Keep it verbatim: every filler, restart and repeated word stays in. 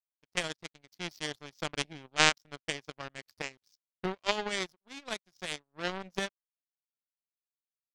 Taylor taking it too seriously, somebody who laughs in the face of our mixtapes, who always, we like to say, ruins it.